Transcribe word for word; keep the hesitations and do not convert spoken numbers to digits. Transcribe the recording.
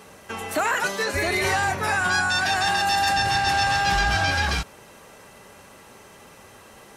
Sat Sri Akal.